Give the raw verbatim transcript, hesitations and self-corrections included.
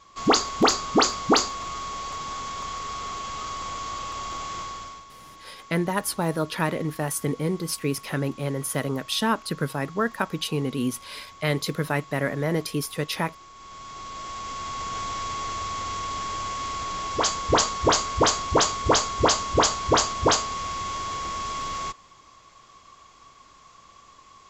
And that's why they'll try to invest in industries coming in and setting up shop to provide work opportunities and to provide better amenities to attract.